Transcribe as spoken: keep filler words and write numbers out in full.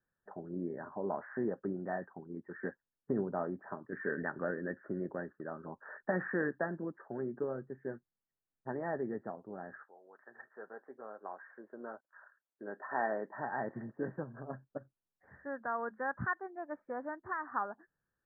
同意，然后老师也不应该同意，就是进入到一场就是两个人的亲密关系当中。但是单独从一个就是谈恋爱的一个角度来说，我真的觉得这个老师真的真的太太爱这个学生了。是的，我觉得他对那个学生太好了。